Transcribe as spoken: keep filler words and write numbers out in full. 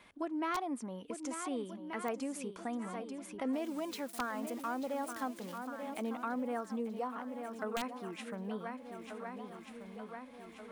What maddens me is to see, as I do see plainly, the midwinter finds in Armadale's company and in Armadale's new yacht a refuge from me.